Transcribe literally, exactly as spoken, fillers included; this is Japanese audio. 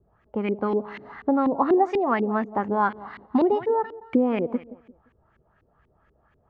けれど、あのお話にもありましたが、モレグアって